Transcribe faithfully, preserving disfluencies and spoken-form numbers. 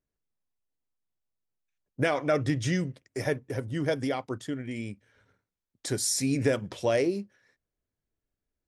Now, now, did you had have you had the opportunity to see them play?